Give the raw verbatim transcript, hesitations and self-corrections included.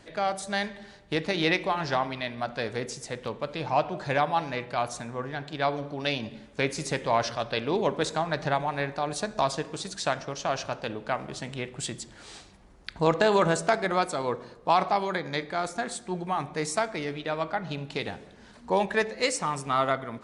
Ներկայացնեն, եթե երեկոյան ժամին են մտել վեցից հետո պետք է հատուկ հրաման ներկայացնեն, որ իրանք իրավունք ունեին վեցից հետո աշխատելու, որպես կանոն այդ հրամանները տալիս են տասներկուսից քսանչորսը աշխատելու կամ ասենք երկուսից, որտեղ որ հստակ գրված է, որ պարտավոր են ներկայացնել ստուգման տեսակը եւ իրավական հիմքերը։ Կոնկրետ այս հանձնարարագրում